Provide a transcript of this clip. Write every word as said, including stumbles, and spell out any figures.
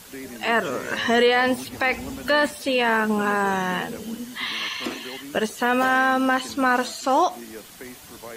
R. Harian Spek Kesiangan bersama Mas Marso